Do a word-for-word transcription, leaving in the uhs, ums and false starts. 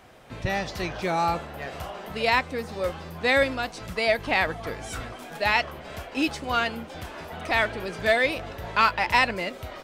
Fantastic job. Yes. The actors were very much their characters. That each one character was very uh, adamant